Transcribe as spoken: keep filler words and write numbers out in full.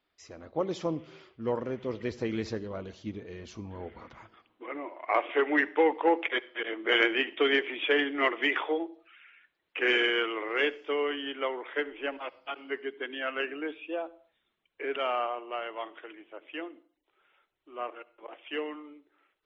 ¿Cuáles son los retos de esta Iglesia que va a elegir eh, su nuevo Papa? Bueno, hace muy poco que Benedicto dieciséis nos dijo que el reto y la urgencia más grande que tenía la Iglesia era la evangelización, la renovación